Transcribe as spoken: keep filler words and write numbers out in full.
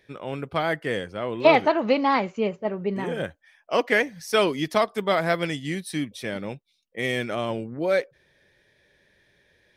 on the podcast. I would love yes, it. that would be nice. Yes, that would be nice. Yeah. Okay. So you talked about having a YouTube channel, and um, what